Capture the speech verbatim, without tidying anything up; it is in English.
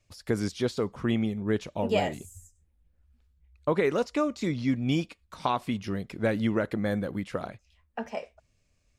because it's just so creamy and rich already. Yes. Okay, let's go to unique coffee drink that you recommend that we try. Okay.